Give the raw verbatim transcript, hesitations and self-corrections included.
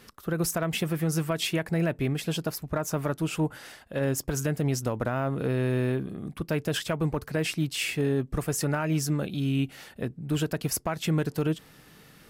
którego staram się wywiązywać jak najlepiej. Myślę, że ta współpraca w ratuszu z prezydentem jest dobra. Tutaj też chciałbym podkreślić profesjonalizm i duże takie wsparcie merytoryczne.